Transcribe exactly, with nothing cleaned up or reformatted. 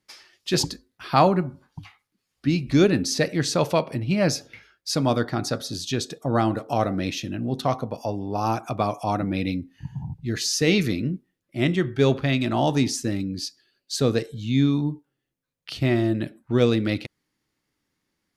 just how to be good and set yourself up. And he has some other concepts is just around automation. And we'll talk about a lot about automating your saving and your bill paying and all these things so that you can really make